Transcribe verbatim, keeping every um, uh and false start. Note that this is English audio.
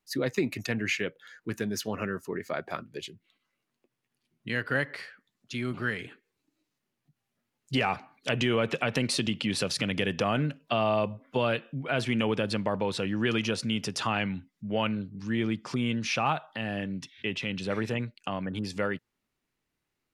to, I think, contendership within this one forty-five pound division. New York Rick, do you agree? Yeah, I do. I, th- I think Sadiq Youssef's going to get it done. Uh, but as we know with Edson Barbosa, you really just need to time one really clean shot and it changes everything. Um, and he's very